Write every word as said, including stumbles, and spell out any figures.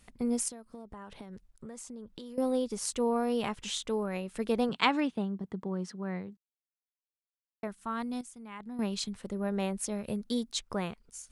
in a circle about him, listening eagerly to story after story, forgetting everything but the boy's words, their fondness and admiration for the romancer in each glance.